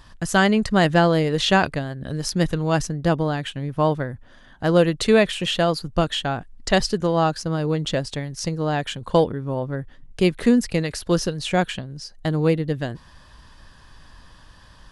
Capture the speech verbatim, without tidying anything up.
Assigning to my valet the shotgun and the Smith and Wesson double-action revolver, I loaded two extra shells with buckshot, tested the locks on my Winchester and single-action Colt revolver, gave Coonskin explicit instructions, and awaited events.